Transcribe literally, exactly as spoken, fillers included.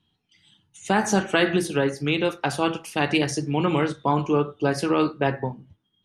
Fats are triglycerides made of assorted fatty acid monomers bound to a glycerol backbone.